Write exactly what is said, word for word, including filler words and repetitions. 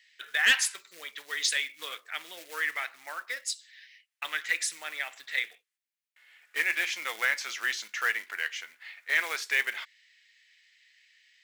That's the point to where you say, look, I'm a little worried about the markets. I'm going to take some money off the table. In addition to Lance's recent trading prediction, analyst David